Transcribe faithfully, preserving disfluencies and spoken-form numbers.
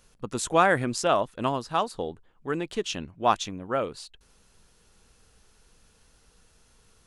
But the squire himself and all his household were in the kitchen watching the roast.